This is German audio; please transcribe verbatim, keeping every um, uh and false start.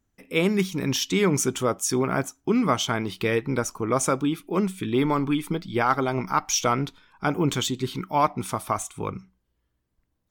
ähnlichen Entstehungssituation als unwahrscheinlich gelten, dass Kolosserbrief und Philemonbrief mit jahrelangem Abstand an unterschiedlichen Orten verfasst wurden.